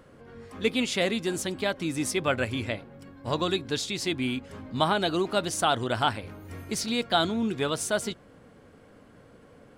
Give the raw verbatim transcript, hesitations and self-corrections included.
लेकिन शहरी जनसंख्या तेजी से बढ़ रही है। भौगोलिक दृष्टि से भी महानगरों का विस्तार हो रहा है, इसलिए कानून व्यवस्था से